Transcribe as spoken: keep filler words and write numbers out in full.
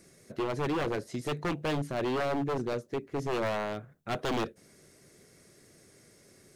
sería, o sea, sí se compensaría el desgaste que se va a tener.